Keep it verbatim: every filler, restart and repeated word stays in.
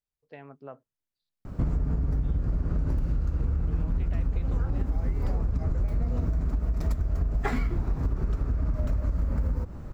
होते हैं मतलब मोदी टाइप के तो होते हैं।